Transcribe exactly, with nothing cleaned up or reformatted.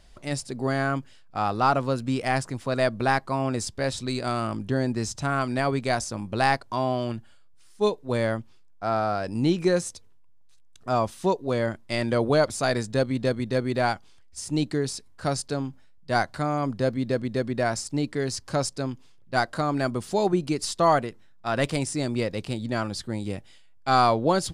Instagram. Uh, a lot of us be asking for that black owned, especially um, during this time. Now we got some black owned footwear, uh, Negust uh, footwear, and their website is w w w dot sneakers custom dot com, w w w dot sneakers custom dot com. Now, before we get started, uh, they can't see them yet. They can't, you're not on the screen yet. Uh, once